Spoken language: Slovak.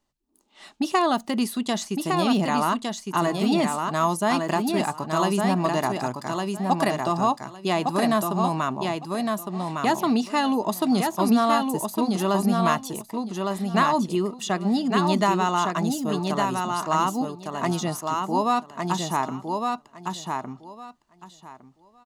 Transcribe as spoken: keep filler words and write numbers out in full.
Michaela vtedy súťaž síce Michaela nevyhrala, súťaž síce ale dnes nevyhrala, naozaj ale pracuje ako televízna moderátorka. Okrem toho je aj dvojnásobnou mamou. Ja som Michaelu osobne ja spoznala cez klub železných matiek. Na obdiv však nikdy nedávala ani svoju televíznu slávu, ani ženský pôvab a šarm.